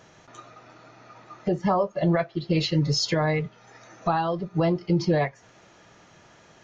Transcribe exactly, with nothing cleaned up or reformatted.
His health and reputation destroyed, Wilde went into exile.